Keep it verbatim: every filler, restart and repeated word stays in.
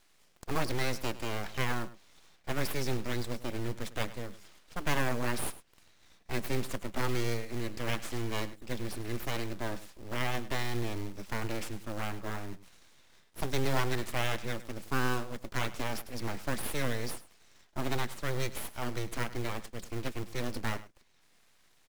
I'm always amazed at uh, how every season brings with it a new perspective, for better or worse, and it seems to propel me in a direction that gives me some insight into both where I've been and the foundation for where I'm going. Something new I'm going to try out here for the fall with the podcast is my first series. Over the next three weeks, I'll be talking to experts from different fields about